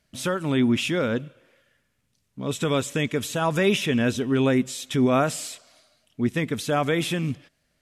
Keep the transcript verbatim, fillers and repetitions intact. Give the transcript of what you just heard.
Certainly we should. Most of us think of salvation as it relates to us. We think of salvation